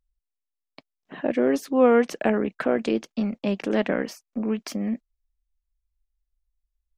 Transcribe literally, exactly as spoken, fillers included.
Hatter's words are recorded in egg letters, written